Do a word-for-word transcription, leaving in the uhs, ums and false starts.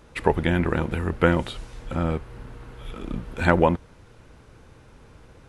There's propaganda out there about uh, how one